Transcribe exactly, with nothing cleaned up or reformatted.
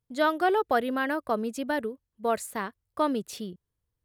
ଜଙ୍ଗଲ ପରିମାଣ କମିଯିବାରୁ ବର୍ଷା କମିଛି ।